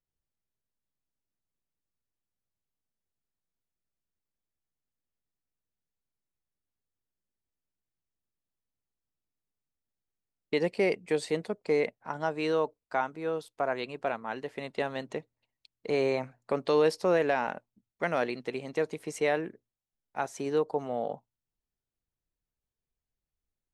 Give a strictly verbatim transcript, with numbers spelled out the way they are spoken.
Fíjate que yo siento que han habido cambios para bien y para mal, definitivamente. Eh, con todo esto de la, bueno, de la inteligencia artificial ha sido como